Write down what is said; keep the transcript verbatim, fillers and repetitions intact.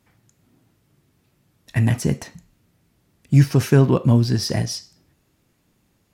And that's it. You fulfilled what Moses says.